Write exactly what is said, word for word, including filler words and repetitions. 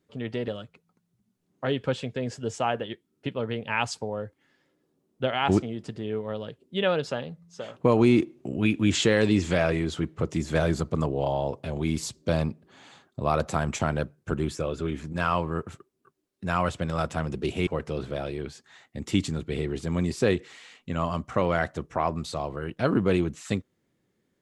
in your data, like, are you pushing things to the side that you, people are being asked for, they're asking we, you to do, or like, you know what I'm saying? So, well, we, we, we share these values. We put these values up on the wall, and we spent a lot of time trying to produce those. We've now, re- now we're spending a lot of time with the behavior of those values and teaching those behaviors. And when you say, you know, I'm proactive problem solver, everybody would think